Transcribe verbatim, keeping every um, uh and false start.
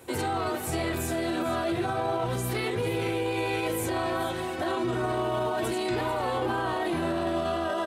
Идет сердце мое, стремится, там Родина моя.